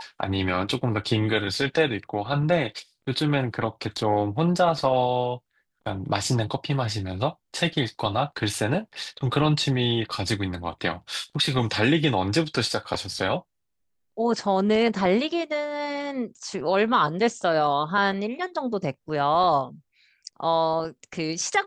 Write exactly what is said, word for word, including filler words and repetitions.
아니면 조금 더 긴 글을 쓸 때도 있고 한데 요즘엔 그렇게 좀 혼자서 약간 맛있는 커피 마시면서 책 읽거나 글 쓰는 좀 그런 취미 가지고 있는 것 같아요. 혹시 그럼 달리기는 언제부터 시작하셨어요? 오, 저는 달리기는 지- 얼마 안 됐어요. 한 일 년 정도 됐고요. 어, 그 시작